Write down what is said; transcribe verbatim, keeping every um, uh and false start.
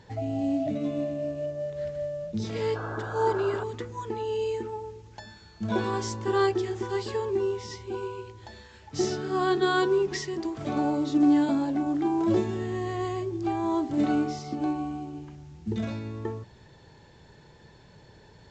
Και το όνειρο του ονείρου αστράκια θα χιονίσει, σαν άνοιξε το φως μια λουλουδένια βρύση.